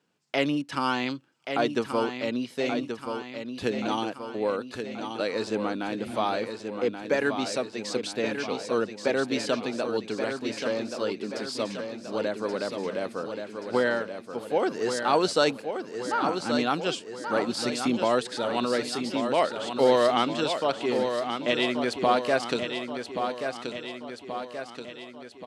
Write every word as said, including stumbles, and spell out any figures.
anytime, anytime I devote anything, I devote anything to not work, to not like as in my nine to five. It better be something substantial, or it better be something that will directly translate into some whatever, whatever, whatever. Where before this, I was like, I was I mean, I'm just writing sixteen bars because I want to write sixteen bars, or I'm just fucking editing this podcast because editing this podcast because editing this podcast because editing this podcast.